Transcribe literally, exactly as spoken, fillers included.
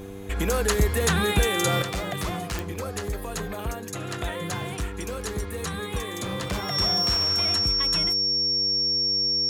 You know they take me play around. You know they fall in my hand. You know they take me play around.